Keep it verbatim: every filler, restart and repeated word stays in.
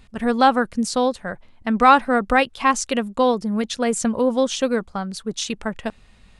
but her lover consoled her, and brought her a bright casket of gold in which lay some oval sugar plums which she partook.